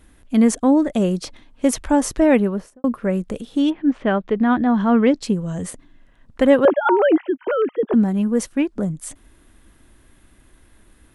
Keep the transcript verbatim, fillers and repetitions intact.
In his old age, his prosperity was so great that he himself did not know how rich he was, but it was always supposed that the money was Friedland's.